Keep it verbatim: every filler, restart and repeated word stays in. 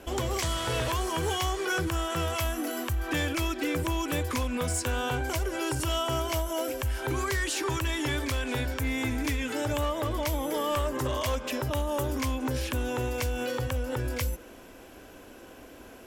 عمر من دل و دیوونه کن و سر بذار روی شونه من بیقرار تا که آروم شه.